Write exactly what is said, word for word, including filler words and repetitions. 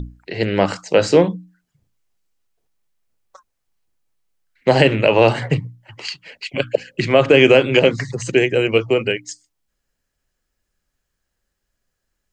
hinmacht, weißt du? Nein, aber ich, ich, mag- ich mag deinen Gedankengang, dass du direkt an den Balkon denkst.